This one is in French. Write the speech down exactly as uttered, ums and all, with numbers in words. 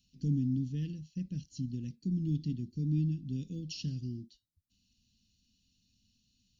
La commune nouvelle fait partie de la communauté de communes de Haute-Charente.